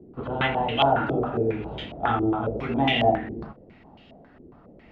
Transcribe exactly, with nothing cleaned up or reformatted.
สุดท้ายในบ้านก็คือคุณแม่